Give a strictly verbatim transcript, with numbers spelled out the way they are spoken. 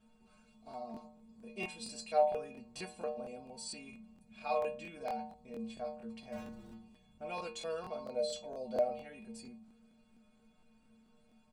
Uh, the interest is calculated differently, and we'll see how to do that in chapter ten. Another term, I'm going to scroll down here, you can see